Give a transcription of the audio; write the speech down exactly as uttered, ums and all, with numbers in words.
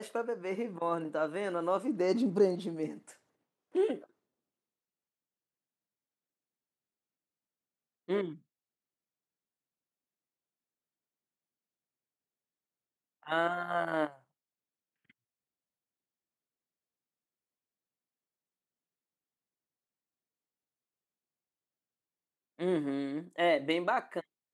pra Bebê Reborn, tá vendo? A nova ideia de empreendimento. Hum. Ah, uhum. É, bem bacana.